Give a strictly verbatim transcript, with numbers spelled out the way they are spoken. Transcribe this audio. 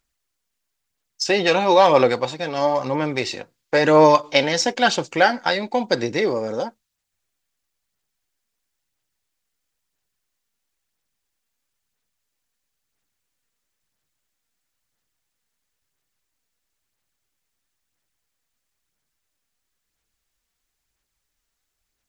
Sí, yo lo he jugado, lo que pasa es que no, no me envicio. Pero en ese Clash of Clans hay un competitivo, ¿verdad?